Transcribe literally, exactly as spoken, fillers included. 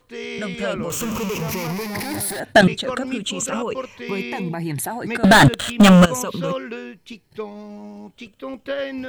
đồng thời bổ sung quy định về liên kết giữa tầng trợ cấp hưu trí xã hội với tầng bảo hiểm xã hội cơ bản nhằm mở rộng đối